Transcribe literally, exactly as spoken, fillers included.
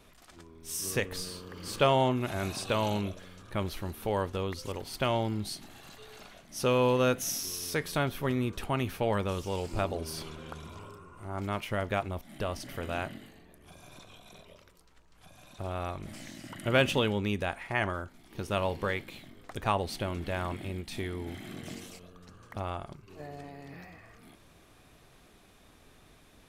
six stone, and stone comes from four of those little stones. So that's six times four, you need twenty-four of those little pebbles. I'm not sure I've got enough dust for that. Um, eventually we'll need that hammer, because that'll break the cobblestone down into... Um,